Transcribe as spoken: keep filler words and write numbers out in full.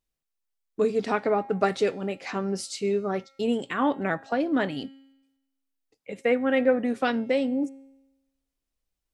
we can talk about the budget when it comes to like eating out and our play money. If they want to go do fun things,